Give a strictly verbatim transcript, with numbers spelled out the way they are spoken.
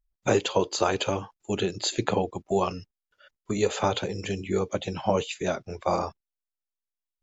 Waltraud Seither wurde in Zwickau geboren, wo ihr Vater Ingenieur bei den Horch-Werken war.